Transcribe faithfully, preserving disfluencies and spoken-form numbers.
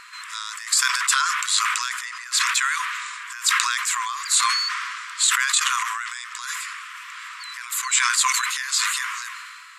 Uh, the extended top, so black A B S material, that's black throughout, so scratch it, it'll remain black. And unfortunately it's overcast, you can't really